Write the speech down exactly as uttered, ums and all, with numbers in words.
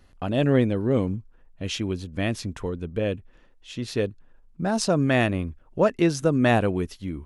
On entering the room, as she was advancing toward the bed, she said, "Massa Manning, what is the matter with you?